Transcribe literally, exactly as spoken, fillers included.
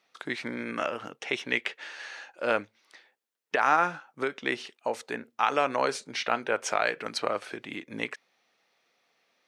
Küchentechnik, äh, da wirklich auf den allerneuesten Stand der Zeit, und zwar für die nächsten